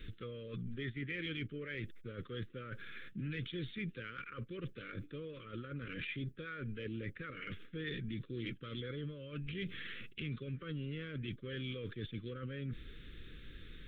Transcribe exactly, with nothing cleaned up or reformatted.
questo desiderio di purezza, questa necessità ha portato alla nascita delle caraffe di cui parleremo oggi in compagnia di quello che sicuramente